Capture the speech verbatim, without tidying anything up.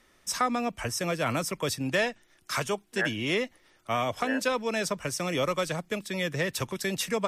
사망은 발생하지 않았을 것인데 가족들이 네. 아, 환자분에서 발생한 여러 가지 합병증에 대해 적극적인 치료받